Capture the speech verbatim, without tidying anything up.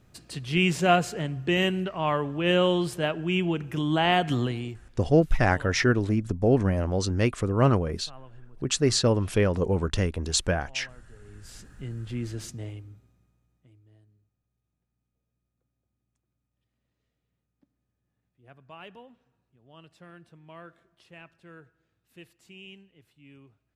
to Jesus and bend our wills that we would gladly. The whole pack are sure to leave the bolder animals and make for the runaways, which they seldom fail to overtake and dispatch. In Jesus' name, amen. If you have a Bible, you'll want to turn to Mark chapter fifteen. If you